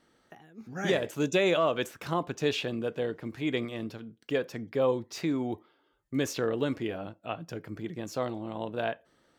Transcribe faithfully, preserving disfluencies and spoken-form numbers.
them. Right. Yeah, it's the day of. It's the competition that they're competing in to get to go to Mister Olympia uh, to compete against Arnold and all of that.